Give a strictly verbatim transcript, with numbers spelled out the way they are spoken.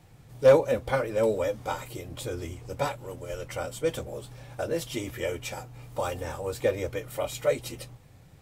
They all, apparently they all went back into the, the back room where the transmitter was, and this G P O chap by now was getting a bit frustrated.